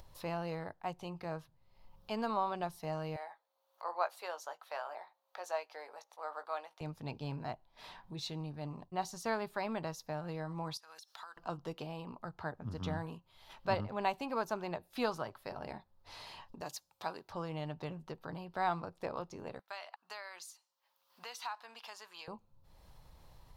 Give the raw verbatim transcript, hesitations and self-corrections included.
failure, I think of in the moment of failure, or what feels like failure, because I agree with where we're going at the Infinite Game, that we shouldn't even necessarily frame it as failure, more so as part of the game or part of mm-hmm. the journey. But mm-hmm. when I think about something that feels like failure, that's probably pulling in a bit of the Brene Brown book that we'll do later. But there's, this happened because of you.